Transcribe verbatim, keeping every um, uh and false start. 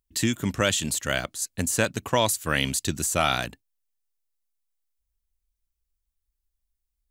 two compression straps and set the cross frames to the side.